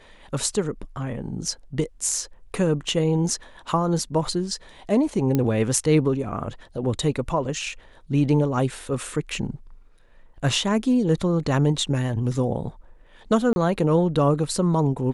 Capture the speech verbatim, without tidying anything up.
of stirrup irons, bits, curb chains, harness bosses, anything in the way of a stable yard that will take a polish, leading a life of friction. A shaggy little damaged man withal, not unlike an old dog of some mongrel